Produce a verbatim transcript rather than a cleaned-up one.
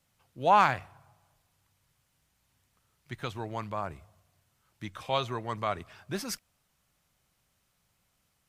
Why? Because we're one body. Because we're one body. This is